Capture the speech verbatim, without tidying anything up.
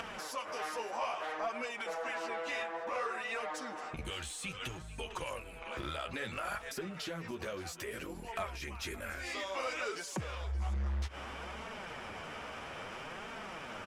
Sucker so hot, I made his vision get blurry. I'm too. Golcito Bocón, La Nena, Santiago del Estero, Argentina.